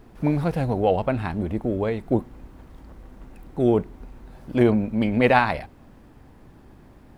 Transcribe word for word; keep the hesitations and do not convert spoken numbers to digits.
มึงไม่เข้าใจกูบอกว่าปัญหาอยู่ที่กูเว้ยกูกูลืมมิงไม่ได้อะ